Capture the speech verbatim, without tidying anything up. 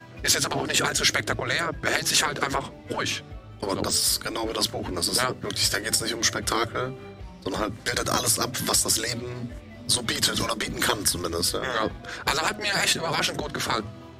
Ist jetzt aber auch nicht allzu spektakulär, behält sich halt einfach ruhig. Aber so. Das ist genau wie das Buch. Das ist ja. wirklich, da geht es nicht um Spektakel, sondern halt bildet alles ab, was das Leben so bietet oder bieten kann zumindest. Ja. Ja. Also hat mir echt überraschend gut gefallen.